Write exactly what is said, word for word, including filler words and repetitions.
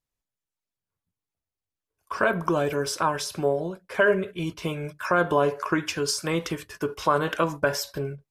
Crab gliders are small, carrion-eating, crab-like creatures native to the planet of Bespin.